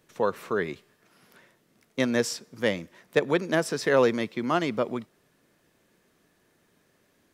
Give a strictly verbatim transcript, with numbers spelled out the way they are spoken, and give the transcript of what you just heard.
for free in this vein that wouldn't necessarily make you money, but would